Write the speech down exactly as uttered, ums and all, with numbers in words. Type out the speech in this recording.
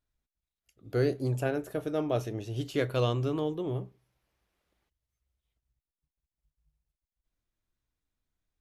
Böyle internet kafeden bahsetmiştin. Hiç yakalandığın oldu mu?